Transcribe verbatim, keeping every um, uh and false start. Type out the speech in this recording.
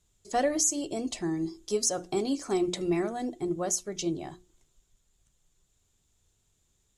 The Confederacy in turn gives up any claim to Maryland and West Virginia.